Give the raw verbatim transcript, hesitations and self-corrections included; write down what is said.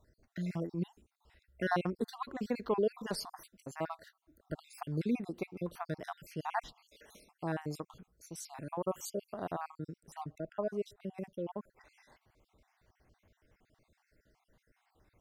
eigenlijk niet. Um, ik heb ook een gynaecoloog, dat is, dat is eigenlijk dat is familie, die kent me ook van mijn elf jaar. Uh, die is ook zes jaar ouder of zo. Um, zijn papa was eerst mijn gynaecoloog.